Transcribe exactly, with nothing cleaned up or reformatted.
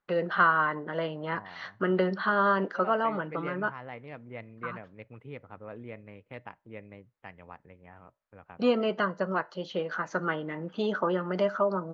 เดินผ่าน อะไรอย่างเงี้ย อ๋อ มันเดินผ่าน เขแล้วาแบก็เบไป ล่าเหมือนไปเรประมีาณว่นมหา ลัยนี่แบบเรียน เครีย่นะ แบบในกรุงเทพเหรอครับ? หรือว่าเรียนในแค่ต่าง เรียนในต่างจังหวัด อะไรอย่างเงี้ยครับ เหรอครับ? เรียนในต่างจังหวัดเฉย ๆ ค่ะ สมัยนั้นพี่เขายังไม่ได้เข้ามา